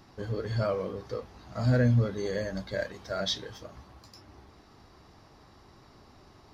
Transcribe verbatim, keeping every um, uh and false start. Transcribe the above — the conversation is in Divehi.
އެ ހުރިހާ ވަގުތު އަހަރެން ހުރީ އޭނަ ކައިރި ތާށިވެފަ